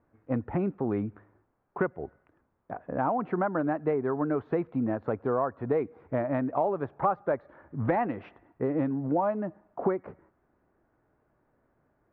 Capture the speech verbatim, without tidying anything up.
and painfully crippled. Now, I want you to remember in that day there were no safety nets like there are today. And all of his prospects vanished in one quick